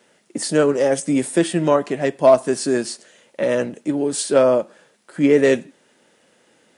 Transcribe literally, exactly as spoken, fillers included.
It's known as the efficient market hypothesis, and it was uh, created